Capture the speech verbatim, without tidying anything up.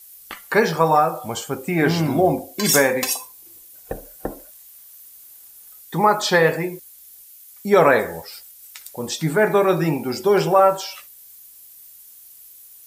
queijo ralado, umas fatias hum. de lombo ibérico, tomate cherry e orégãos. Quando estiver douradinho dos dois lados,